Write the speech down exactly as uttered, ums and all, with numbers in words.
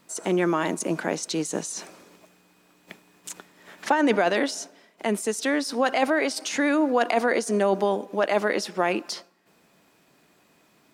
and your minds in Christ Jesus. Finally, brothers and sisters, whatever is true, whatever is noble, whatever is right,